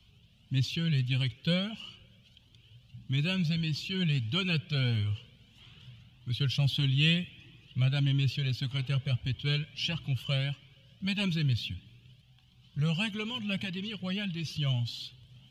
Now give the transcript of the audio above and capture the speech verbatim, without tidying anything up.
messieurs les directeurs, mesdames et messieurs les donateurs, monsieur le chancelier, madame et messieurs les secrétaires perpétuels, chers confrères, mesdames et messieurs, le règlement de l'Académie royale des sciences